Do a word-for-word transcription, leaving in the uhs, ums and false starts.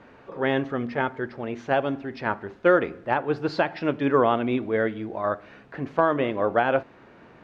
ran from chapter twenty-seven through chapter thirty. That was the section of Deuteronomy where you are confirming or ratifying